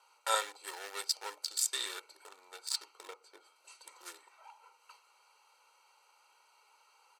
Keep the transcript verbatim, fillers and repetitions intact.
and you always want to see it in the superlative degree.